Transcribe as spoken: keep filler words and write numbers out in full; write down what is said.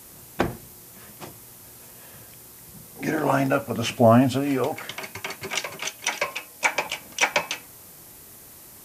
Get her lined up with the splines of the yoke.